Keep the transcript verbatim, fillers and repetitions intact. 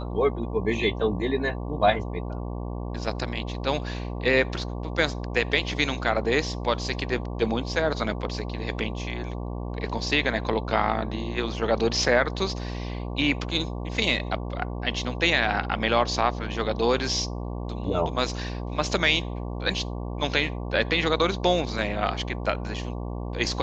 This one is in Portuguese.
ator, pelo que eu vejo o jeitão dele, né? Não vai respeitar. Exatamente. Então, é, por isso que eu penso, de repente, vindo um cara desse, pode ser que dê, dê muito certo, né? Pode ser que, de repente, ele, ele consiga, né, colocar ali os jogadores certos. E, porque, enfim, a, a gente não tem a, a melhor safra de jogadores do mundo, mas, mas também a gente não tem, tem jogadores bons, né? Acho que tá,